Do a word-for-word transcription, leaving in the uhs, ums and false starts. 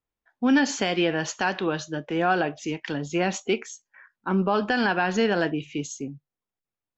Una sèrie d'estàtues de teòlegs i eclesiàstics envolten la base de l'edifici.